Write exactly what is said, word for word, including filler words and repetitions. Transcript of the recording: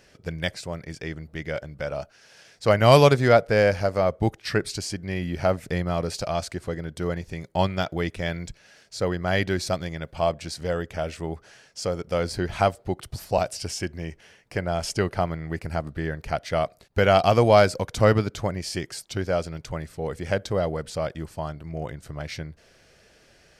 the next one is even bigger and better. So I know a lot of you out there have uh, booked trips to Sydney. You have emailed us to ask if we're going to do anything on that weekend. So we may do something in a pub, just very casual, so that those who have booked flights to Sydney can uh, still come and we can have a beer and catch up. But uh, otherwise, October the twenty-sixth, two thousand twenty-four, if you head to our website, you'll find more information.